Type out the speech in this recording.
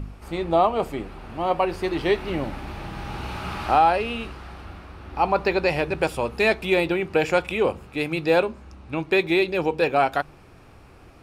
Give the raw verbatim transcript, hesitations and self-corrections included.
Sim, não, meu filho. Não aparecia de jeito nenhum. Aí a manteiga derrete, né, pessoal? Tem aqui ainda um empréstimo aqui, ó, que eles me deram. Não peguei, nem vou pegar.